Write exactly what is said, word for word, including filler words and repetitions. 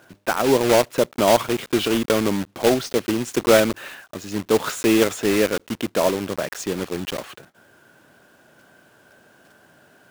Dauer-WhatsApp-Nachrichten schreiben und einem Post auf Instagram. Also sie sind doch sehr, sehr digital unterwegs in ihren Freundschaften.